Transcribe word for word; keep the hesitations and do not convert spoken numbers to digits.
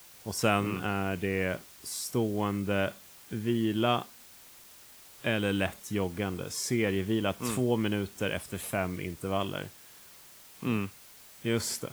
Och sen mm. är det stående vila eller lätt joggande. Serievila mm. två minuter efter fem intervaller. Mm. Just det.